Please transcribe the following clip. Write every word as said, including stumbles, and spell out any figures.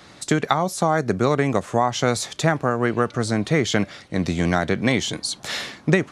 stood outside the building of Russia's temporary representation in the United Nations. They